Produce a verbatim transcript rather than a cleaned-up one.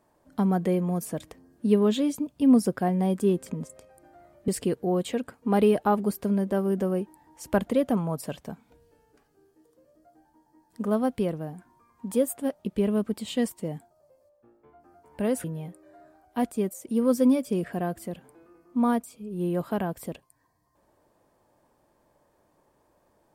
Амадей Моцарт. Его жизнь и музыкальная деятельность. Бюстский очерк Марии Августовны Давыдовой с портретом Моцарта. Глава первая. Детство и первое путешествие. Происхождение. Отец, его занятия и характер. Мать, ее характер.